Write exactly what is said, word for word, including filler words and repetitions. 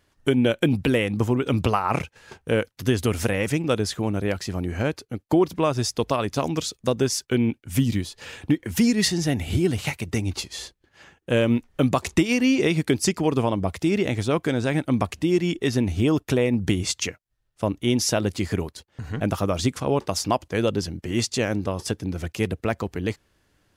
Een, uh, een blijn, bijvoorbeeld een blaar, uh, dat is door wrijving, dat is gewoon een reactie van je huid. Een koortsblaas is totaal iets anders, dat is een virus. Nu, virussen zijn hele gekke dingetjes. Um, een bacterie, je kunt ziek worden van een bacterie en je zou kunnen zeggen, een bacterie is een heel klein beestje. Van één celletje groot. Uh-huh. En dat je daar ziek van wordt, dat snapt, hè, dat is een beestje en dat zit in de verkeerde plek op je lichaam.